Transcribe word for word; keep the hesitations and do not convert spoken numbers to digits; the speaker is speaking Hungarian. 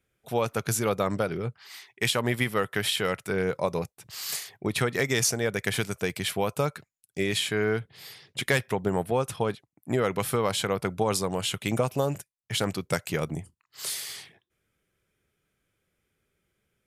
voltak az irodán belül, és ami WeWork-ös sört adott. Úgyhogy egészen érdekes ötleteik is voltak, és csak egy probléma volt, hogy New Yorkba fölvásároltak borzalmas sok ingatlant, és nem tudták kiadni.